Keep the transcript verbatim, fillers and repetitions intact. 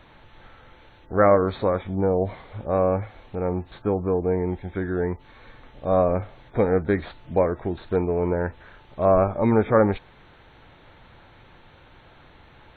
router slash mill uh, that I'm still building and configuring, uh, putting a big water-cooled spindle in there. Uh, I'm going to try to